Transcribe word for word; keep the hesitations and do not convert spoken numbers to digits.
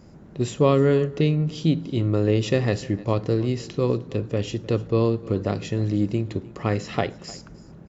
The sweltering heat in Malaysia has reportedly slowed the vegetable production leading to price hikes